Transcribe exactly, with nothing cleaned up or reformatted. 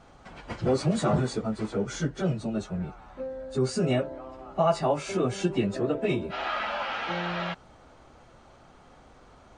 我从小就喜欢足球，是正宗的球迷。九四年，巴乔射失点球的背影。